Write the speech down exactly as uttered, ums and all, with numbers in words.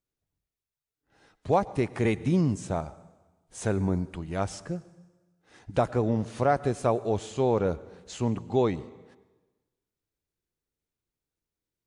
Poate credința să-l mântuiască? Dacă un frate sau o soră sunt goi